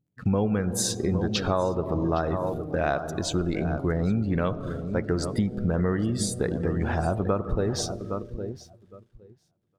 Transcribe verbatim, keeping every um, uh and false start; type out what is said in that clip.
moments in the child of a life that is really ingrained, you know, like those deep memories that, that you have about a place.